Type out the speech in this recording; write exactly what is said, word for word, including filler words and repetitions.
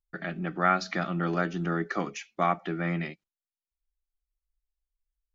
at Nebraska under legendary coach Bob Devaney.